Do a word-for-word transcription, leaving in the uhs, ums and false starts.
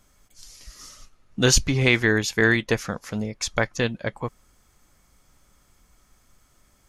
This behavior is very different from the expected equipoise.